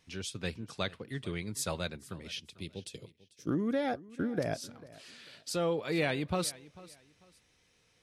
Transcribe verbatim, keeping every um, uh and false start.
so they can collect what you're doing and sell that information to people too. True that. True that. So, so yeah, you post.